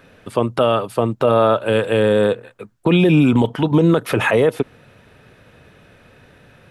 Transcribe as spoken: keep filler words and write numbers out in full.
فانت فانت آه، آه، كل المطلوب منك في الحياة